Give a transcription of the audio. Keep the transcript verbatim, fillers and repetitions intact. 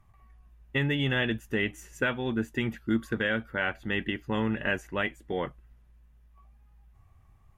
In the United States, several distinct groups of aircraft may be flown as light sport.